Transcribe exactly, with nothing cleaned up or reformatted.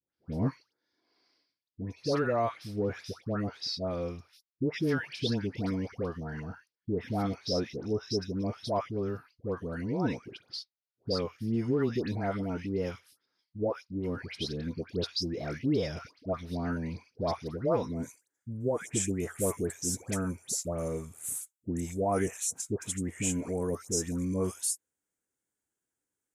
more. We started off with the premise of wishing you're interested in becoming a programmer, we found a site that listed the most popular programming languages. So if you really didn't have an idea of what you were interested in, but just the idea of learning software development, what could be your focus in terms of the widest distribution, or let's say the most